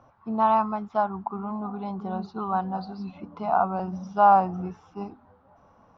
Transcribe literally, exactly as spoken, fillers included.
Intara y'Amajyaruguru n'Uburengerazuba nazo zifite abazaziserukira.